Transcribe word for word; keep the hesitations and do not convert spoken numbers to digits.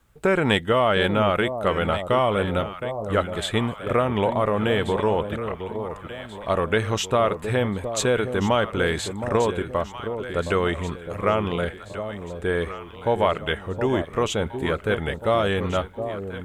Terne gaena rikkavena kaalena, jakkeshin ranlo aro nevo rootipa. Aro deho start hem certe my place rootipa, ta doihin ranle te hovardeho dui prosenttia terne gaena,